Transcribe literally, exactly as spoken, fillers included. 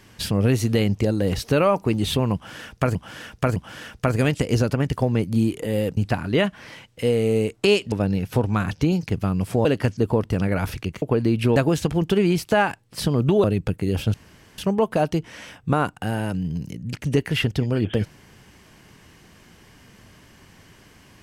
sono residenti all'estero, quindi sono praticamente esattamente come gli eh, in Italia, eh, e giovani formati che vanno fuori le, le corti anagrafiche, quelle dei giovani. Da questo punto di vista sono due, perché sono bloccati, ma ehm, del crescente numero di pensionati.